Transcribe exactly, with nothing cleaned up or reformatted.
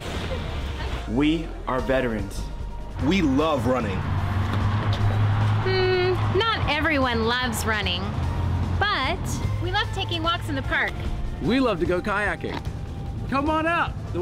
We are veterans. We love running. Hmm, not everyone loves running, but we love taking walks in the park. We love to go kayaking. Come on out.